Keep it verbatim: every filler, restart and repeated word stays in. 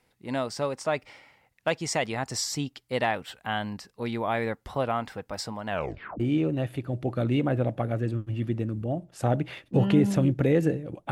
you know. So it's like, like you said, you had to seek it out, and or you were either put onto it by someone else. E, né, fica um pouco ali, mas ela paga às vezes um dividendo bom, sabe? Porque hum. são empresas...